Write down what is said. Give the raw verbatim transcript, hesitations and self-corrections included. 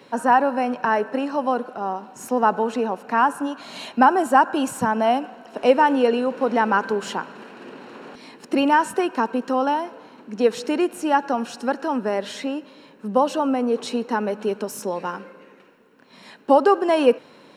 a zároveň aj príhovor slova Božieho v kázni máme zapísané v Evanjeliu podľa Matúša. V trinástej kapitole, kde v štyridsiatom štvrtom verši v Božom mene čítame tieto slova. Podobné je